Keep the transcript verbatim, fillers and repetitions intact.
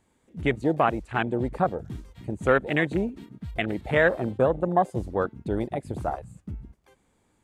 gives your body time to recover, conserve energy, and repair and build the muscles work during exercise.